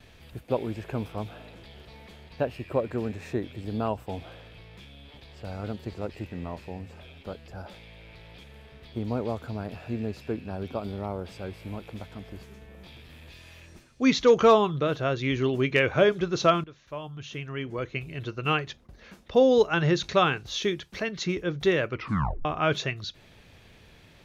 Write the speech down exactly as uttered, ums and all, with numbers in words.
this block we just come from. It's actually quite a good one to shoot because it's a malform. So I don't particularly like keeping malforms, but uh, he might well come out, even though he's spooked now. We've got another hour or so, so he might come back onto this. We stalk on, but as usual we go home to the sound of farm machinery working into the night. Paul and his clients shoot plenty of deer between our outings.